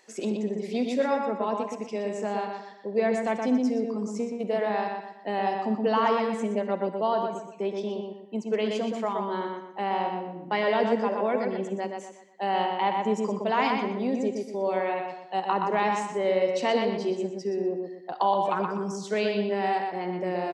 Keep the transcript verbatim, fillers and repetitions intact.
into the future of robotics, because uh, we are starting to consider uh, uh, compliance in the robot bodies, taking inspiration from uh, um, biological organisms that uh, have this compliance and use it for uh, address the challenges to, uh, of unconstrained uh, and uh,